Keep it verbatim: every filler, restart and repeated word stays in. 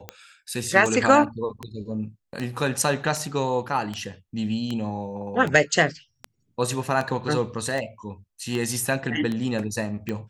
se si vuole fare anche Classico? qualcosa con il, col- sa- il classico calice di vino, Vabbè, certo. o si può fare anche qualcosa col prosecco. Sì, esiste anche il Eh. Bellini, ad esempio.